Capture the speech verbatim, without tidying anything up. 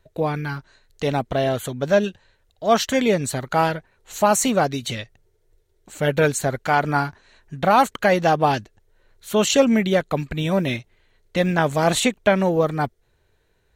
મૂકવાના તેના પ્રયાસો બદલ ઓસ્ટ્રેલિયન સરકાર ફાંસીવાદી છે. ફેડરલ સરકારના ડ્રાફ્ટ કાયદા બાદ સોશિયલ મીડિયા કંપનીઓને તેમના વાર્ષિક ટર્નઓવરના